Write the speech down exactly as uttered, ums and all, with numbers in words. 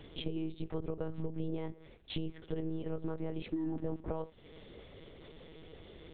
się jeździ po drogach w Lublinie. Ci, z którymi rozmawialiśmy, mówią wprost,